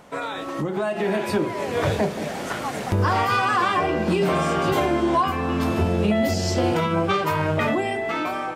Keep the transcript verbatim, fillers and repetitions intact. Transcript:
We're glad you're here too. I used to walk in the shade.